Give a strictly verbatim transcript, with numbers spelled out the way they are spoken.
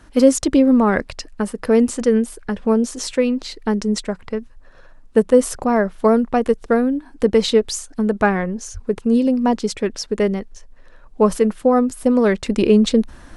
It is to be remarked, as a coincidence at once strange and instructive, that this square formed by the throne, the bishops, and the barons, with kneeling magistrates within it, was in form similar to the ancient